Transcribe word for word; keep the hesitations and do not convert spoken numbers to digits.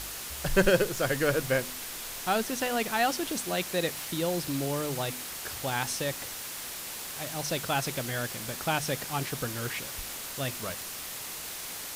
Sorry, go ahead, Ben. I was gonna say, like, I also just like that it feels more like classic. I'll say classic American, but classic entrepreneurship. Like, right.